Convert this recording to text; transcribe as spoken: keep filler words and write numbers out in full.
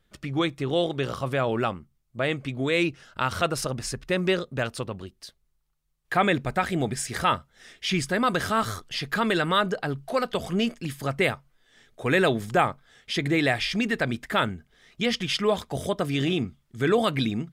פיגועי טרור ברחבי העולם, בהם פיגועי ה-אחד עשר בספטמבר בארצות הברית. קאמל פתח עמו בשיחה שהסתיימה בכך שקאמל למד על כל התוכנית לפרטיה, כולל העובדה שכדי להשמיד את המתקן יש לשלוח כוחות אוויריים ולא רגלים